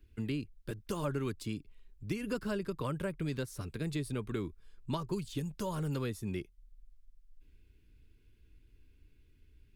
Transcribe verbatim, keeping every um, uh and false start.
నుండి పెద్ద ఆర్డర్ వచ్చి, దీర్ఘకాలిక కాంట్రాక్ట్ మీద సంతకం చేసినప్పుడు మాకు ఎంతో ఆనందమేసింది.